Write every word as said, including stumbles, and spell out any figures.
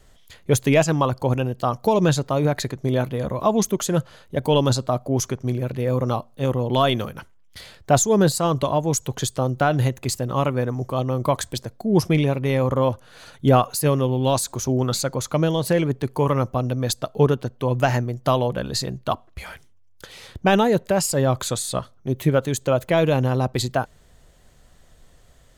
josta jäsenmaalle kohdennetaan kolmesataayhdeksänkymmentä miljardia euroa avustuksina ja kolmesataakuusikymmentä miljardia euroa, euroa lainoina. Tämä Suomen saanto avustuksista on tämänhetkisten arvioiden mukaan noin kaksi pilkku kuusi miljardia euroa, ja se on ollut laskusuunnassa, koska meillä on selvitty koronapandemiasta odotettua vähemmän taloudellisiin tappioin. Mä en aio tässä jaksossa, nyt hyvät ystävät, käydään nämä läpi sitä